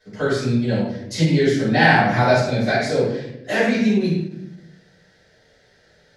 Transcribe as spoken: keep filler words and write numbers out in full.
the person, you know, ten years from now, how that's going to affect. So everything we